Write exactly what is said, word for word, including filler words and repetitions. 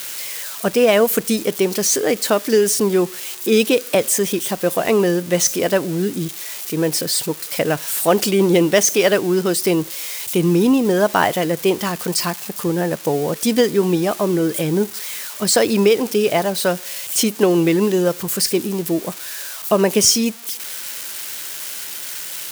Og det er jo fordi, at dem, der sidder i topledelsen, jo ikke altid helt har berøring med, hvad sker der ude i det, man så smukt kalder frontlinjen. Hvad sker der ude hos den, den menige medarbejder, eller den, der har kontakt med kunder eller borgere. De ved jo mere om noget andet. Og så imellem det er der så tit nogle mellemledere på forskellige niveauer. Og man kan sige,